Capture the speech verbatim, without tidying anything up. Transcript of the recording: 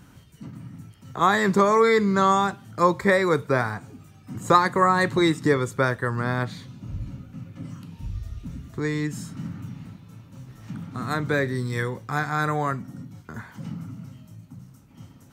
I am totally not okay with that. Sakurai, please give us back our mash. Please. I'm begging you. I, I don't want...